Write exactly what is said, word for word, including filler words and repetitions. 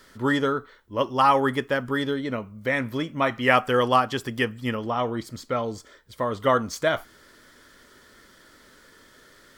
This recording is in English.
breather. Let Lowry get that breather. You know, Van Vliet might be out there a lot just to give, you know, Lowry some spells as far as guarding Steph.